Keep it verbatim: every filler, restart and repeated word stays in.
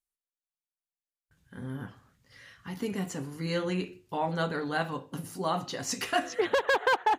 Uh, I think that's a really all nother level of love, Jessica.